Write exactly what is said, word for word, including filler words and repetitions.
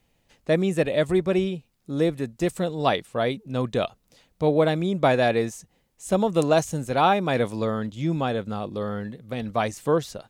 That means that everybody lived a different life, right? No duh. But what I mean by that is some of the lessons that I might have learned, you might have not learned, and vice versa.